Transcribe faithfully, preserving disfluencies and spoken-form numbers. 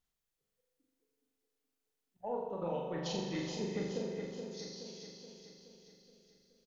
Molto dopo il C D.